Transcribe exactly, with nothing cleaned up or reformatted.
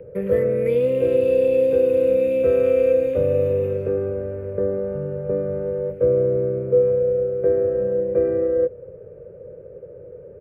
വന്നേ